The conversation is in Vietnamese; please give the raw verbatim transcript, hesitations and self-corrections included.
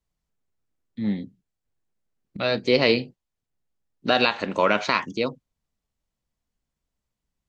Ừ. Mà chị thấy Đà Lạt vẫn có đặc sản chứ không?